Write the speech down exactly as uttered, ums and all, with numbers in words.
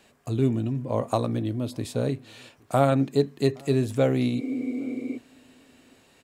aluminum, or aluminium as they say, and it, it, it is very